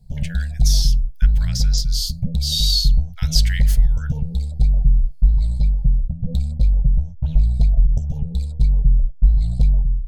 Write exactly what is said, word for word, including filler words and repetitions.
and it's that process is, is not straightforward.